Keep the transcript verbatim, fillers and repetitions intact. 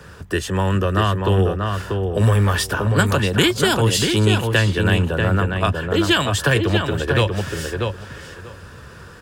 てしまうんだなと思いました。なんかねレジャーをしに行きたいんじゃないんだな、なんかレジャーもしたいと思ってるんだけど